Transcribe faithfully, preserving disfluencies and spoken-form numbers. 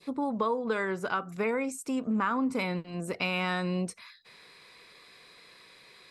multiple boulders up very steep mountains, and